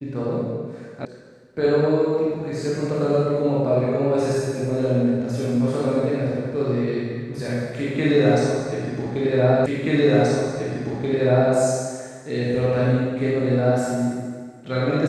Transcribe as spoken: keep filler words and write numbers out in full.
y todo. Pero tipo que se contratado a ti como padre, ¿cómo ves este tema de la alimentación? No solamente en el aspecto de, o sea, ¿qué, qué le das? ¿Qué tipo, qué le das? ¿Qué, qué le das? ¿Qué tipo, qué le das? Eh, pero también qué no le das y realmente